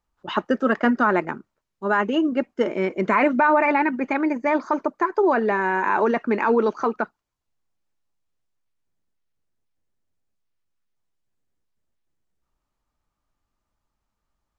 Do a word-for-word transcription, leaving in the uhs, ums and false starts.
وحطيته ركنته على جنب. وبعدين جبت آه، انت عارف بقى ورق العنب بيتعمل ازاي الخلطه بتاعته، ولا اقول لك من اول الخلطه؟